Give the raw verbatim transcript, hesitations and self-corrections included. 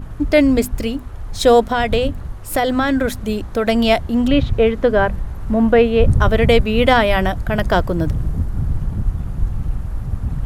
Ten Mistry, ശോഭ ഡെ, സൽമാൻ റുഷ്ദി തുടങ്ങിയ English എഴുത്തുകാർ മുംബൈയെ അവരുടെ വീടായാണ് കണക്കാക്കുന്നത്.